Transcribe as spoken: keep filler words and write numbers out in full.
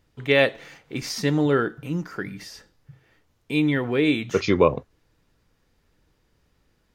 get a similar increase in your wage. But you won't.